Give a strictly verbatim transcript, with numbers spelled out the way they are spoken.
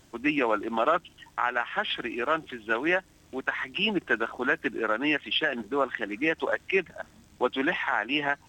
السعودية والإمارات على حشر إيران في الزاوية وتحجيم التدخلات الإيرانية في شأن الدول الخليجية، تؤكدها وتلح عليها